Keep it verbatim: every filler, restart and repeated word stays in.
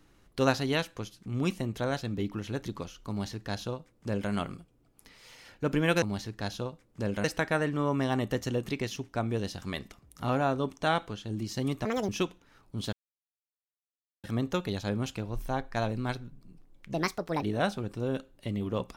Todas ellas pues muy centradas en vehículos eléctricos, como es el caso del Renault. Lo primero que como es el caso del Renault destaca del nuevo Megane Tech Electric es su cambio de segmento. Ahora adopta pues el diseño y tamaño de un sub, un segmento que ya sabemos que goza cada vez más de más popularidad, sobre todo en Europa.